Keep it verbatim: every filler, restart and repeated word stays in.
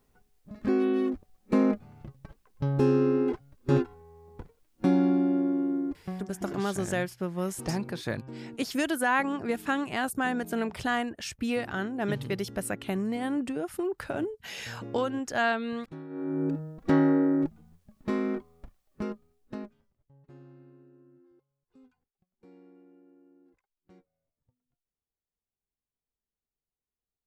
Du bist doch immer so selbstbewusst. Dankeschön. Ich würde sagen, wir fangen erstmal mit so einem kleinen Spiel an, damit wir dich besser kennenlernen dürfen können. Und ähm,